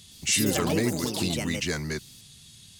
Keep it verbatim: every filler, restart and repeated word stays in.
Shoes are made with Keen Regen Mid.